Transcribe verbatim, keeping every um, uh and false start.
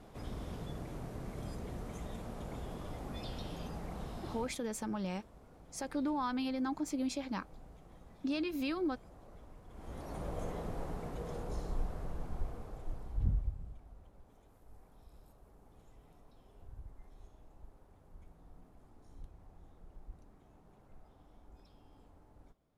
O rosto dessa mulher, só que o do homem ele não conseguiu enxergar. E ele viu uma...